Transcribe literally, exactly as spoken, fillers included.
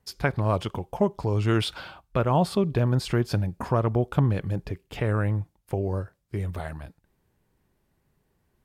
technological court closures, but also demonstrates an incredible commitment to caring for the environment.